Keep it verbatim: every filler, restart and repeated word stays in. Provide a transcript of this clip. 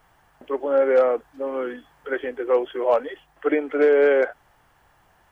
propunerea domnului președinte Claus Iohannis. Printre